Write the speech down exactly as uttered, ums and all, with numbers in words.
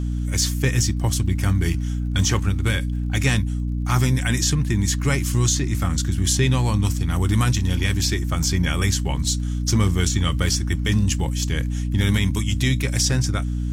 as fit as he possibly can be and chopping at the bit. Again, having, and it's something, it's great for us City fans because we've seen All or Nothing. I would imagine nearly every City fan's seen it at least once. Some of us, you know, basically binge watched it, you know what I mean? But you do get a sense of that